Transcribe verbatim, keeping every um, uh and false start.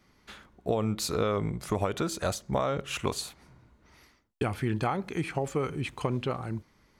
Und ähm, für heute ist erstmal Schluss. Ja, vielen Dank. Ich hoffe, ich konnte ein